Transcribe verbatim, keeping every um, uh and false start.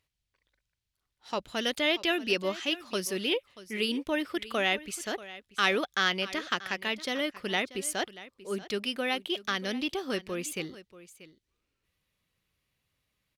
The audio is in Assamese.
সফলতাৰে তেওঁৰ ব্যৱসায়িক সঁজুলিৰ ঋণ পৰিশোধ কৰাৰ পিছত আৰু আন এটা শাখা কাৰ্যালয় খোলাৰ পিছত উদ্যোগীগৰাকী আনন্দিত হৈ পৰিছিল।